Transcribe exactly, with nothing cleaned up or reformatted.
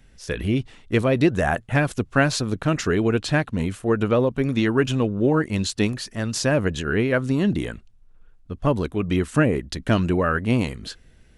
said he. "If I did that, half the press of the country would attack me for developing the original war instincts and savagery of the Indian. The public would be afraid to come to our games."